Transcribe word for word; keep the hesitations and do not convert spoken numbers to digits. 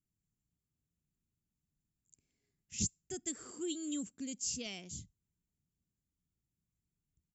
что ты хуйню включаешь